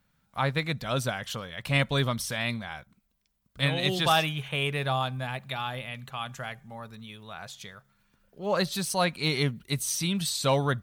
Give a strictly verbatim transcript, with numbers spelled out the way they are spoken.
I think it does, actually. I can't believe I'm saying that. And Nobody it's just, hated on that guy and contract more than you last year. Well, it's just like, it, it, it seemed so ridiculous.